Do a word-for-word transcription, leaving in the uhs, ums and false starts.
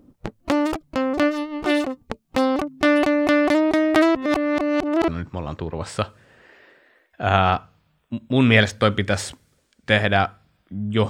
No nyt me ollaan turvassa. Ää, mun mielestä toi pitäisi tehdä jo